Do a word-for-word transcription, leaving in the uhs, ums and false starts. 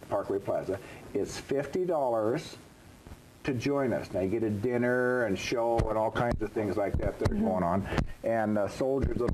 Parkway Plaza. It's fifty dollars to join us. Now you get a dinner and show and all kinds of things like that that are mm-hmm. going on. And uh, soldiers of